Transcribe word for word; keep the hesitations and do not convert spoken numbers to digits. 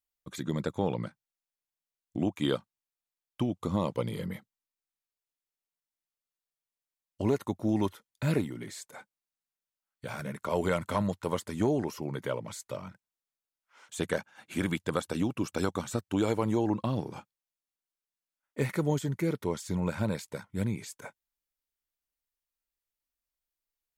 kaksikymmentäkolme. Lukija Tuukka Haapaniemi. Oletko kuullut Ärjylistä ja hänen kauhean kammottavasta joulusuunnitelmastaan sekä hirvittävästä jutusta, joka sattui aivan joulun alla? Ehkä voisin kertoa sinulle hänestä ja niistä.